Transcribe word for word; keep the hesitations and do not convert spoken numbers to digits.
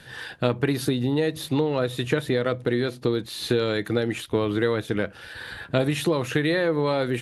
присоединять. Ну, а сейчас я рад приветствовать экономического обозревателя Вячеслава Ширяева.